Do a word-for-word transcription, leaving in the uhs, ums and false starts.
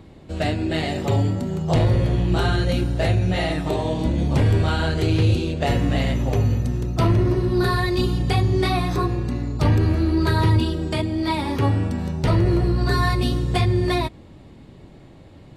Batman home, home money, Batman home, home money, Batman home. Home money, Batman home, home money, Batman home, home money, Batman.